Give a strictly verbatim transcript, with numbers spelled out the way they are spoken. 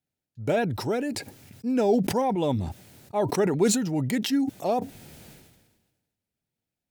Bad credit? No problem. Our credit wizards will get you up